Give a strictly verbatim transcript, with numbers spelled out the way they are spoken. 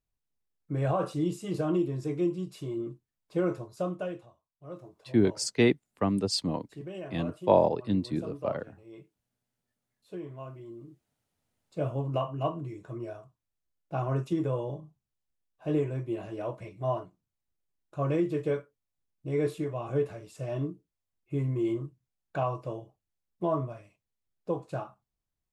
未開始思想呢段聖經之前，只要同心低頭，我都同 To escape from the smoke and fall into the fire. 雖然外面即係好立立亂咁樣，但我哋知道喺你裏邊係有平安。求你藉着你嘅說話去提醒、勸勉、教導、安慰、督責，